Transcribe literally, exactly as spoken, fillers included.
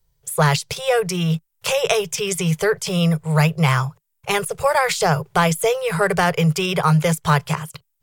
slash P O D K A T Z thirteen right now and support our show by saying you heard about Indeed on this podcast.